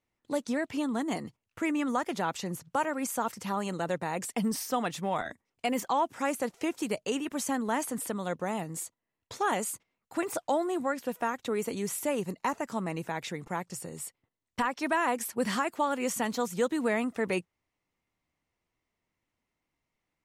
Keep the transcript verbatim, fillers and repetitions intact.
Like European linen, premium luggage options, buttery soft Italian leather bags, and so much more. And is all priced at fifty to eighty percent less than similar brands. Plus, Quince only works with factories that use safe and ethical manufacturing practices. Pack your bags with high-quality essentials you'll be wearing for vacation.